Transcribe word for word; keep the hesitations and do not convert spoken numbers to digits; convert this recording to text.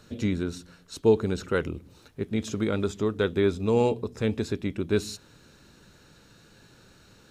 Jesus spoke in his cradle. It needs to be understood that there is no authenticity to this